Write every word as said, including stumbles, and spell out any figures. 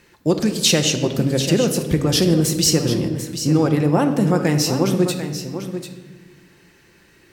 Отклики чаще будут конвертироваться в приглашение на собеседование, но релевантных вакансий может быть